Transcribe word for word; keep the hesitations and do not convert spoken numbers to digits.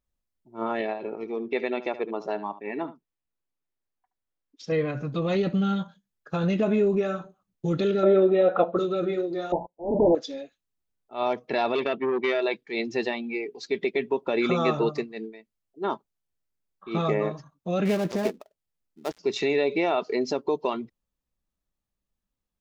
हाँ यार, उनके बिना क्या फिर मजा है वहां पे, है ना। सही बात है। तो भाई अपना खाने का भी हो गया, होटल का भी हो गया, कपड़ों का भी हो गया, और क्या बचा है? ट्रैवल का भी हो गया, लाइक ट्रेन से जाएंगे, उसकी टिकट बुक कर ही लेंगे दो हाँ तीन दिन में, है ना। ठीक हाँ है। हाँ। और क्या बचा ओके, है? बस कुछ नहीं रह गया, आप इन सबको कॉन